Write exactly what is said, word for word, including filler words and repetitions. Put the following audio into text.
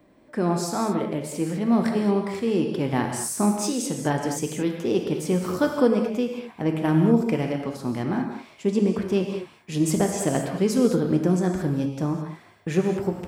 qu'ensemble, elle s'est vraiment réancrée, qu'elle a senti cette base de sécurité et qu'elle s'est reconnectée avec l'amour qu'elle avait pour son gamin, je lui dis, mais écoutez, je ne sais pas si ça va tout résoudre, mais dans un premier temps, je vous propose